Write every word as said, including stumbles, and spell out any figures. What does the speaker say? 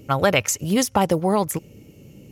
analytics used by the world's